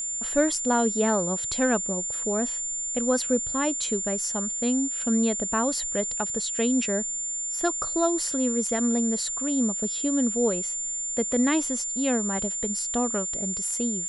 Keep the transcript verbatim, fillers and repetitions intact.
A first loud yell of terror broke forth. It was replied to by something from near the bowsprit of the stranger, so closely resembling the scream of a human voice that the nicest ear might have been startled and deceived.